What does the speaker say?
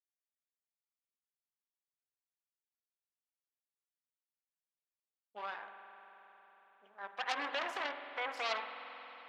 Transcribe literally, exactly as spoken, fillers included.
Yeah. Yeah. But I mean, those are those are